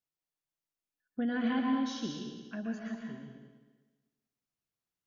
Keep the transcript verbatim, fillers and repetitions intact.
When I had my sheep, I was happy.